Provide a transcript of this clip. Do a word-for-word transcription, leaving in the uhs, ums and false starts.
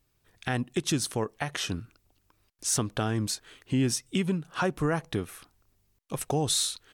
and itches for action. Sometimes he is even hyperactive. Of course,